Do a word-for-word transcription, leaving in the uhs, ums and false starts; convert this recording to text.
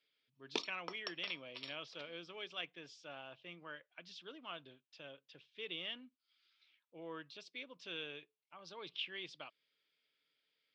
we're just kind of weird anyway, you know? So it was always like this uh, thing where I just really wanted to, to, to fit in or just be able to, I was always curious about